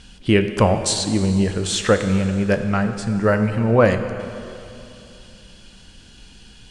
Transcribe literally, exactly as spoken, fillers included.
He had thoughts even yet of striking the enemy that night and driving him away.